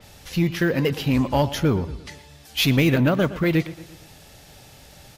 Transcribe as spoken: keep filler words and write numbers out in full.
future, and it came all true. She made another prediction.